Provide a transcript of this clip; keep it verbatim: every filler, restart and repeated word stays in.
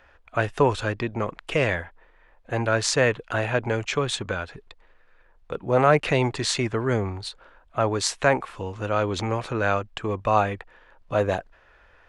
I thought I did not care, and I said I had no choice about it. But when I came to see the rooms, I was thankful that I was not allowed to abide by that